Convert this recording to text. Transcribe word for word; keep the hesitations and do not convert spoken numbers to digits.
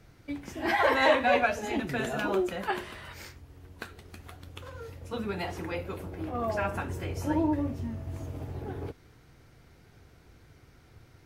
I know, now you've actually seen the personality. It's lovely when they actually wake up for people, because oh. I have time to stay asleep. Oh, yes.